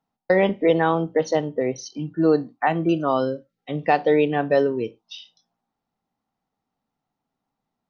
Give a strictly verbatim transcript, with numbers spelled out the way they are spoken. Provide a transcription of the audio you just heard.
Current renowned presenters include Andy Knoll and Katarina Belowitsch.